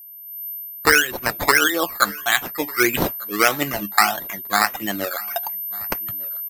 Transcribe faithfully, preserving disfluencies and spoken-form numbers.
There is material from classical Greece, the Roman Empire, and Latin America.